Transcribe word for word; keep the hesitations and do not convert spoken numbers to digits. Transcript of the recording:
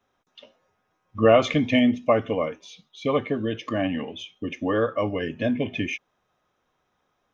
Grass contains phytoliths, silica-rich granules, which wear away dental tissue.